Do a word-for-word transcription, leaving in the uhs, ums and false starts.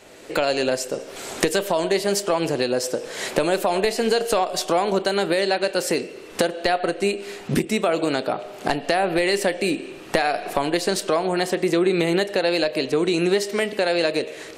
कळालेलं असतं, त्याचं foundation strong झालेलं असतं. त्यामुळे फाउंडेशन जर स्ट्रॉंग होताना वेळ लागत असेल तर त्याप्रती भीती बाळगू नका. आणि त्या वेळेसाठी, त्या फाउंडेशन स्ट्रॉंग होण्यासाठी जेवढी मेहनत करावी लागेल, जेवढी इन्व्हेस्टमेंट करावी लागेल